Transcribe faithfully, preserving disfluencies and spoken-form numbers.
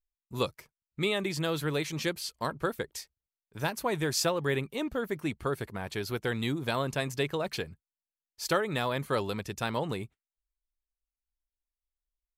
Look, MeUndies knows relationships aren't perfect. That's why they're celebrating imperfectly perfect matches with their new Valentine's Day collection. Starting now and for a limited time only,